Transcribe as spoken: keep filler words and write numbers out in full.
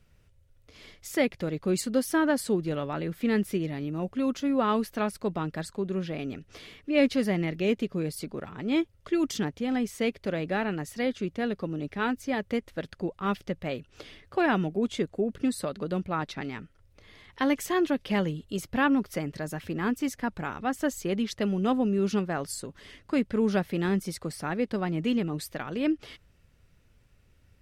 Sektori koji su do sada sudjelovali u financiranjima uključuju Australsko bankarsko udruženje, Vijeće za energetiku i osiguranje, ključna tijela iz sektora igara na sreću i telekomunikacija te tvrtku Afterpay, koja omogućuje kupnju s odgodom plaćanja. Alexandra Kelly iz Pravnog centra za financijska prava sa sjedištem u Novom Južnom Velsu, koji pruža financijsko savjetovanje diljem Australije,